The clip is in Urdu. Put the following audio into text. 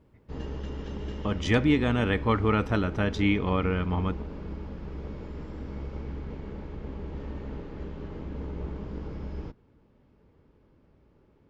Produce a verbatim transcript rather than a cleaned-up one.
اور جب یہ گانا ریکارڈ ہو رہا تھا لتا جی اور محمد